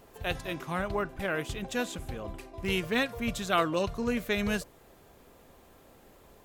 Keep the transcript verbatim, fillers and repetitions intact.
at Incarnate Word Parish in Chesterfield. The event features our locally famous